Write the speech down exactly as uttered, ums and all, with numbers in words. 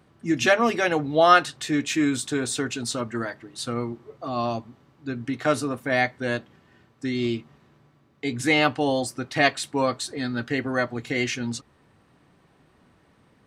you're generally going to want to choose to search in subdirectory. So uh, the, because of the fact that the examples, the textbooks, and the paper replications